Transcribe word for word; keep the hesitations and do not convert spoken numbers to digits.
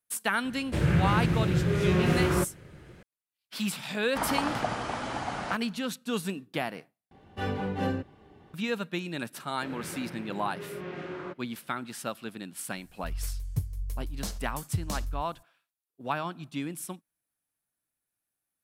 understanding why God is doing this. He's hurting, and he just doesn't get it. Have you ever been in a time or a season in your life where you found yourself living in the same place? Like you're just doubting, like, God, why aren't you doing something?